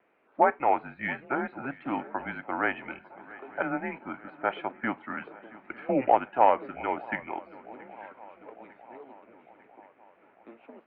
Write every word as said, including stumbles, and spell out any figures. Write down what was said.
White noise is used both as a tool for musical arrangements and as an input for special filters that form other types of noise signals.